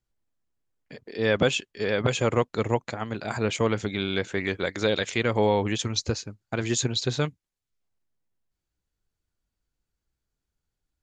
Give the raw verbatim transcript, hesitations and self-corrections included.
يا باشا يا باشا، الروك الروك عامل احلى شغل في ال... في الاجزاء الاخيره، هو وجيسون ستاثام. عارف جيسون ستاثام؟